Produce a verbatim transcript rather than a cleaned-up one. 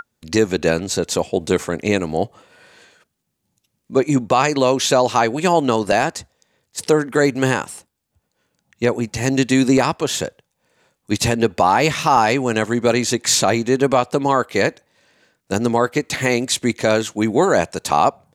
dividends. That's a whole different animal. But you buy low, sell high. We all know that. It's third grade math. Yet we tend to do the opposite. We tend to buy high when everybody's excited about the market. Then the market tanks because we were at the top.